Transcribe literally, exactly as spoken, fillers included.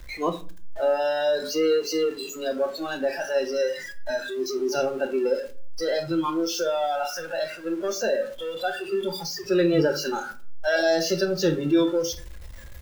যে যে বর্তমানে দেখা যায় যে তুমি যে উদাহরণটা দিলে যে একজন মানুষ রাস্তাঘাটে অ্যাক্সিডেন্ট করছে, তো তাকে কিন্তু হসপিটালে নিয়ে যাচ্ছে না, সেটা হচ্ছে ভিডিও করছে